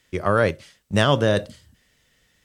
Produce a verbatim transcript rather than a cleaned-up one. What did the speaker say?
All right. Now that